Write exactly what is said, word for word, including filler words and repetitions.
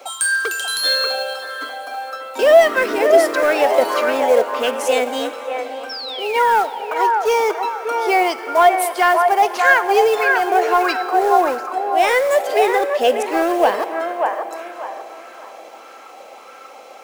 Do you ever hear the story of the three little pigs, Andy? You know, I did hear it once, Jazz, but I can't really remember how it goes. When the three little pigs grew up,